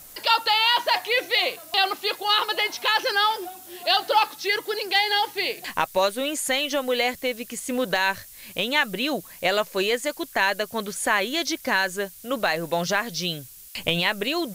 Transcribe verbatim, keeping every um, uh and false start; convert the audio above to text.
Eu tenho essa aqui, fi. Eu não fico com arma dentro de casa, não. Eu não troco tiro com ninguém, não, fi. Após o incêndio, a mulher teve que se mudar. Em abril, ela foi executada quando saía de casa no bairro Bom Jardim. Em abril,